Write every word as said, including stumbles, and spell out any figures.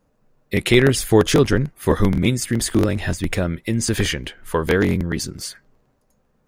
It caters for children for whom mainstream schooling has become insufficient for varying reasons.